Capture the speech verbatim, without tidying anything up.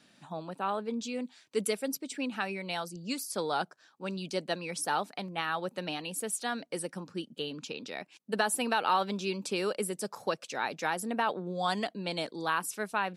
home with Olive and June, the difference between how your nails used to look when you did them yourself and now with the Mani system is a complete game changer. The best thing about Olive and June too is it's a quick dry. Dries in about one minute, lasts for five